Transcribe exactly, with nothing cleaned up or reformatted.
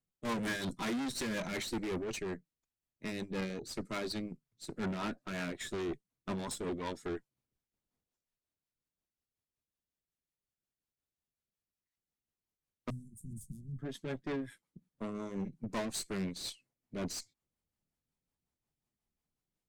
Oh man, I used to actually be a Witcher, and uh, surprising or not, I actually I'm also a golfer. Um, from a farming perspective, um, Boff Springs. That's